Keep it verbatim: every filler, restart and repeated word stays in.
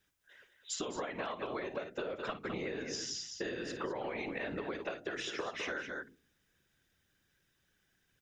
So right now, the way that the company is is growing and the way that they're structured,